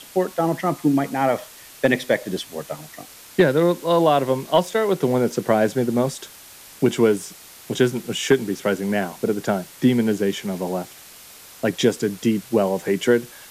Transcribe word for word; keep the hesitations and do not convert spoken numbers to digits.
support Donald Trump, who might not have been expected to support Donald Trump? Yeah, there were a lot of them. I'll start with the one that surprised me the most, which was, which isn't, which shouldn't be surprising now, but at the time, demonization of the left. Like just a deep well of hatred.